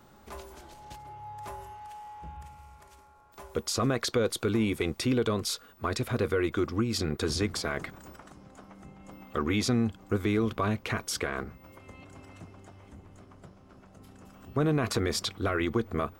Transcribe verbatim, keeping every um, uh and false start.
But some experts believe entelodonts might have had a very good reason to zigzag. A reason revealed by a CAT scan. When anatomist Larry Whitmer